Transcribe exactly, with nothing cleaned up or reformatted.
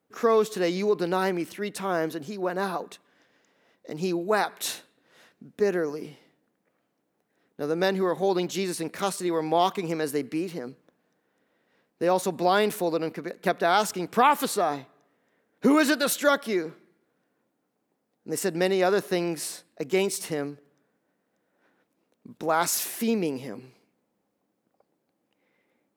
crows today, you will deny me three times. And he went out and he wept bitterly. Now the men who were holding Jesus in custody were mocking him as they beat him. They also blindfolded him and kept asking, prophesy, who is it that struck you? And they said many other things against him, blaspheming him.